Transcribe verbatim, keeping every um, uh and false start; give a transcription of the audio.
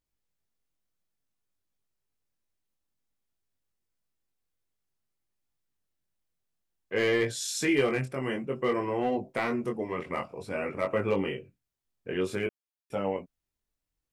Eh, sí, honestamente, pero no tanto como el rap. O sea, el rap es lo mío. Eh, Yo soy